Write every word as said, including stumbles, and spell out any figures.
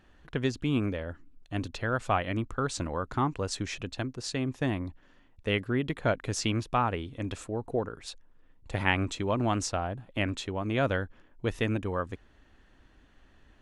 of his being there, and to terrify any person or accomplice who should attempt the same thing, they agreed to cut Kasim's body into four quarters, to hang two on one side and two on the other within the door of the